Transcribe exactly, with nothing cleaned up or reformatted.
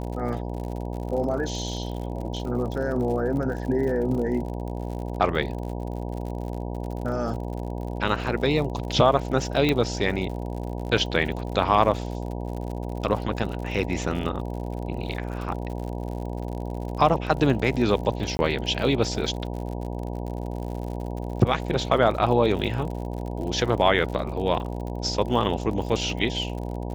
اه هو معلش عشان انا فاهم، هو يا اما داخليه يا اما ايه؟ حربية. اه انا حربية ما كنتش اعرف ناس قوي، بس يعني قشطة، يعني كنت هعرف اروح مكان هادي سنة، يعني ه- اعرف حد من بعيد يظبطني شوية، مش قوي بس قشطة. فبحكي لاصحابي على القهوة يوميها، وشبه بعيط بقى، اللي هو الصدمة، انا المفروض ما اخش جيش،